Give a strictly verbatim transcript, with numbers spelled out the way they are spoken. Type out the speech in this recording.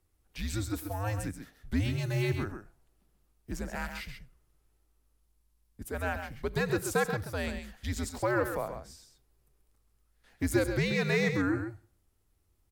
Jesus defines it. Being a neighbor is an action. It's an action. But then the second thing Jesus clarifies is that being a neighbor